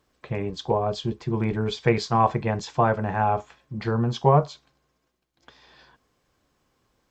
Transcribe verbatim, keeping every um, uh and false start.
Canadian squads with two leaders facing off against five and a half German squads.